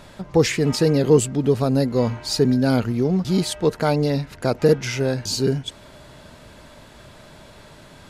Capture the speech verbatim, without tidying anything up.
poświęcenie rozbudowanego seminarium i spotkanie w katedrze z